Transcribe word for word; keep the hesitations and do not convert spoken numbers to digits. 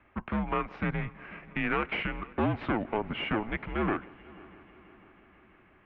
Pullman City in action, also on the show Nick Miller.